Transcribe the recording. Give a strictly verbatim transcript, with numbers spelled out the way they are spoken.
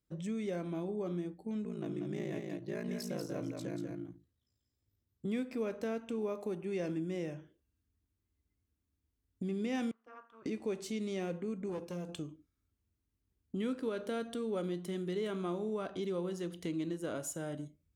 juu ya maua mekundu na mimea ya kijani saa za mchana. Nyuki watatu wako juu ya mimea. Mimea mitatu iko chini ya dudu watatu. Nyuki watatu wametembelea maua ili waweze kutengeneza asali.